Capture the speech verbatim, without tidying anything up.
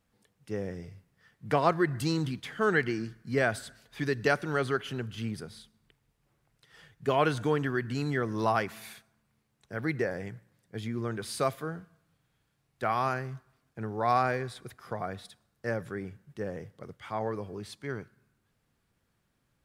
day. God redeemed eternity, yes, through the death and resurrection of Jesus. God is going to redeem your life every day as you learn to suffer, die, and rise with Christ every day by the power of the Holy Spirit.